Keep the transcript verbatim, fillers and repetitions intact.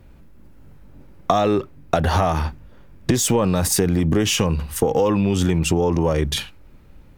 Al-Adha. This one a celebration for all Muslims worldwide.